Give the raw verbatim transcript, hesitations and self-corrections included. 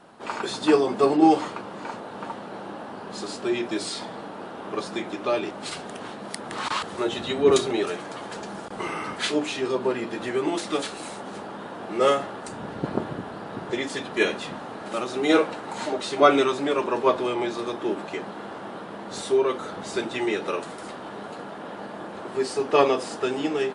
сделан давно, состоит из простых деталей. Значит, его размеры. Общие габариты девяносто на тридцать пять. Размер, максимальный размер обрабатываемой заготовки сорок сантиметров. Высота над станиной